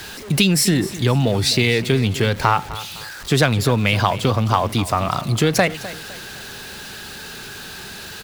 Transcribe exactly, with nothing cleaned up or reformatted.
一定是有某些就是你觉得它就像你说美好就很好的地方啊，你觉得在